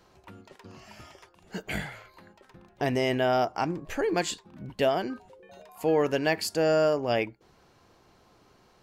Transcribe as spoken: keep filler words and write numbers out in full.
And then uh, I'm pretty much done for the next, uh, like,